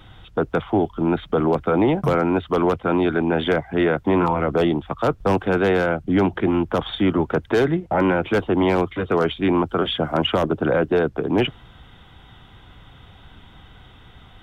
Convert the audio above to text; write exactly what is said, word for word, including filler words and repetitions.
تفوق النسبة الوطنية، والنسبة الوطنية للنجاح هي اثنين وأربعين فقط. دونك هذا يمكن تفصيله كالتالي: عندنا ثلاثمائة وثلاثة وعشرين مترشح عن شعبة الآداب نجح،